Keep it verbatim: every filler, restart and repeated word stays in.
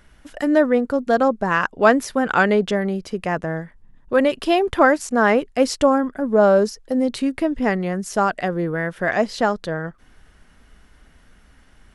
and the wrinkled little bat once went on a journey together. When it came towards night, a storm arose, and the two companions sought everywhere for a shelter.